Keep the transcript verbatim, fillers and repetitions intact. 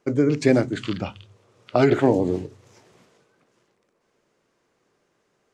ಸದ್ಯದಲ್ಲಿ ಚೈನ್ ಹಾಕಿ ಇಷ್ಟುದ್ದ ಆಗಿ ಹಿಡ್ಕೊಂಡು ಹೋಗೋದು.